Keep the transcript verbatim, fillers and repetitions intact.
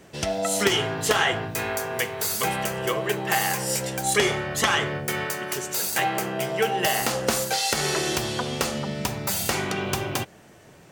Sleep tight, make the most of your repast. Sleep tight, because tonight will be your last.